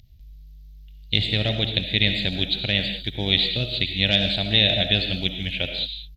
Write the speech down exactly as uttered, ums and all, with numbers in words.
Если в работе конференции будет сохраняться тупиковая ситуация, Генеральная Ассамблея обязана будет вмешаться.